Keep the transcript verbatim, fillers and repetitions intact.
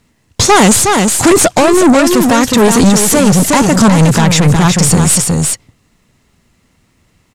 Plus, Plus quits only works for factories that use safe and ethical manufacturing practices.